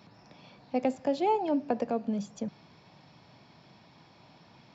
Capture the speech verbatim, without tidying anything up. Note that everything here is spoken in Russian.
Расскажи о нем подробности.